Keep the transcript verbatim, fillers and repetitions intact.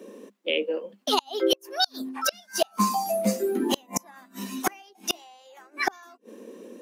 There you go. Hey, it's me, J J. It's a great day, Uncle.